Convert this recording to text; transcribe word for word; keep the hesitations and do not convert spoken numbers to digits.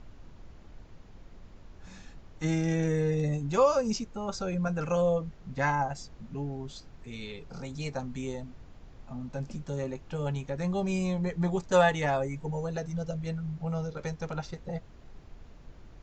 Eh, yo, insisto, soy más del rock, jazz, blues, eh, reggae también, un tantito de electrónica. Tengo mi, me, me gusta variado y como buen latino también uno de repente para las fiestas